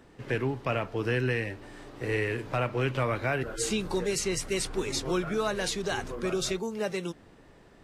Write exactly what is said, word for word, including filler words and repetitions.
Perú para poderle... Eh, para poder trabajar. Cinco meses después volvió a la ciudad, pero según la denuncia